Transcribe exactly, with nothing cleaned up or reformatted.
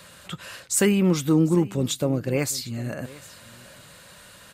Saímos de um grupo onde estão a Grécia...